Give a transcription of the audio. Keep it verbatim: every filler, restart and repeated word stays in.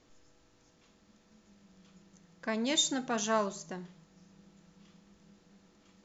конечно пожалуйста